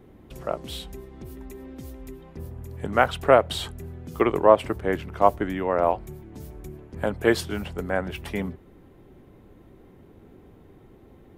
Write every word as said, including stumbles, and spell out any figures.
Preps. In Max Preps, go to the roster page and copy the U R L and paste it into the Manage Team